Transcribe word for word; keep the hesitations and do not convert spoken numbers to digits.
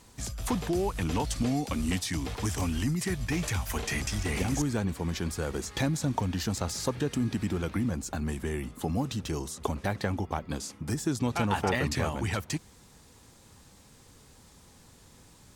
Football and lots more on YouTube with unlimited data for thirty days. Yango is an information service. Terms and conditions are subject to individual agreements and may vary. For more details, contact Yango Partners. This is not an offer. At Airtel, we have taken